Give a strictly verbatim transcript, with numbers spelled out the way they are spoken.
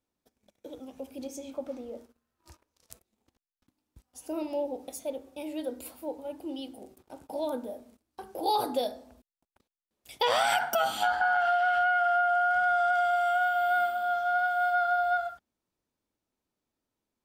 Eu queria ser de companhia. Então, amor, é sério, me ajuda, por favor, vai comigo. Acorda, acorda. Acorda!